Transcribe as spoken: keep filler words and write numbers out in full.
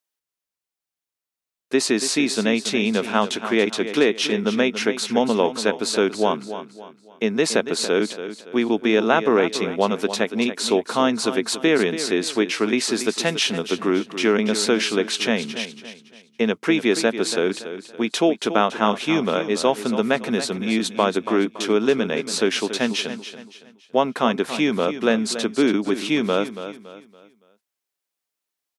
This is Season eighteen of How to Create a Glitch in the Matrix Monologues Episode one. In this episode, we will be elaborating one of the techniques or kinds of experiences which releases the tension of the group during a social exchange. In a previous episode, we talked about how humor is often the mechanism used by the group to eliminate social tension. One kind of humor blends taboo with humor.